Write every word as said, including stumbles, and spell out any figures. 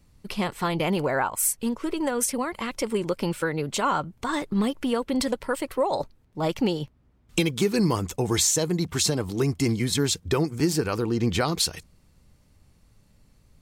you can't find anywhere else, including those who aren't actively looking for a new job, but might be open to the perfect role, like me. In a given month, over seventy percent of LinkedIn users don't visit other leading job sites.